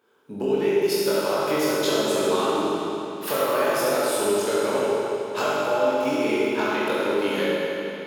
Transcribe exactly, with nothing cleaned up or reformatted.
بولے اس طرح کہ سچا مسلمان ہوں۔ فرمایا ذرا سوچ کر کہو، ہر قول کی ایک حقیقت ہوتی ہے۔